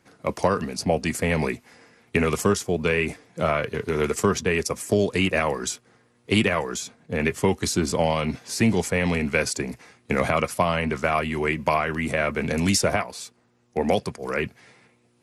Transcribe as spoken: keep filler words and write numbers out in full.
apartments, multifamily. You know, the first full day, uh, the first day, it's a full eight hours, eight hours, and it focuses on single-family investing, you know, how to find, evaluate, buy, rehab, and, and lease a house, or multiple, right?